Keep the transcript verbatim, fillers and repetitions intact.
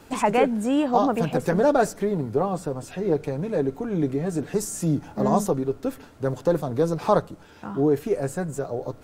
الحاجات دي هم آه بيحسوا. فانت بتعملها بقى سكريننج، دراسه مسحيه كامله لكل الجهاز الحسي العصبي للطفل، ده مختلف عن الجهاز الحركي. آه. وفي اساتذه او